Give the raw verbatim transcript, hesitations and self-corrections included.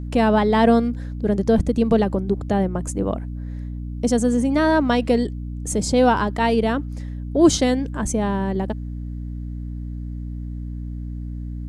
que avalaron durante todo este tiempo la conducta de Max de Boer. Ella es asesinada, Michael se lleva a Kyra, huyen hacia la casa